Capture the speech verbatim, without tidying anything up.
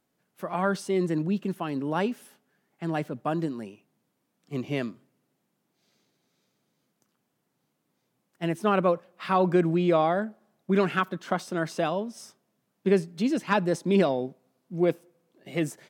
for our sins, and we can find life and life abundantly in him. And it's not about how good we are. We don't have to trust in ourselves, because Jesus had this meal with his